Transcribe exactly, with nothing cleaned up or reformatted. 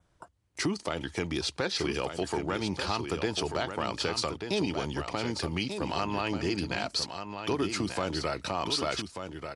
TruthFinder can be especially helpful for running confidential background checks on anyone you're planning to meet from online dating apps. Go to truthfinder dot com slash